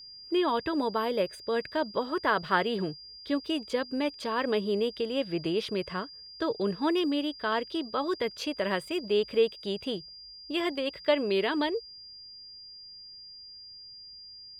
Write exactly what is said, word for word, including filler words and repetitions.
मैं automobile expert का बहुत आभारी हूँ क्योंकि जब मैं चार महीने के लिए विदेश में था तो उन्होंने मेरी कार की बहुत अच्छी तरह से देखरेख की थी। यह देख कर मेरा मन